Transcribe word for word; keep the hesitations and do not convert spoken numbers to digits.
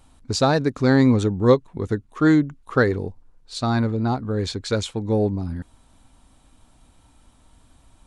Beside the clearing was a brook with a crude cradle, sign of a not very successful gold miner.